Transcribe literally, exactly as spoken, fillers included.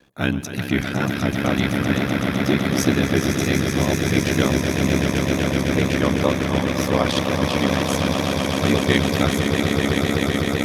And if you have had value from it, do consider visiting our Patreon, patreon dot com slash chemistry medicine, where you'll be able to